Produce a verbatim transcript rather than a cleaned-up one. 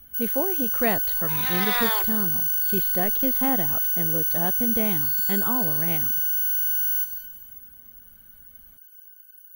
Before he crept from the end of his tunnel, he stuck his head out and looked up and down and all around.